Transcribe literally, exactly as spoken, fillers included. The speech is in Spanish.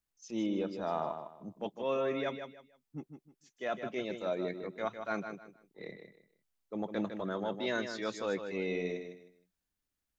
Sí, o sea, un poco diría, queda pequeño todavía, creo que bastante. eh, como que nos ponemos bien ansiosos de que